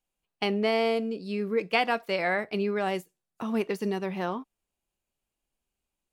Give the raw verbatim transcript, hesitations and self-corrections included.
And then you re- get up there and you realize, oh, wait, there's another hill.